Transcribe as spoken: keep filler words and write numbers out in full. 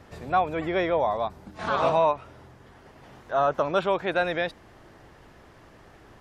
行，那我们就一个一个玩吧。然后，呃，等的时候可以在那边。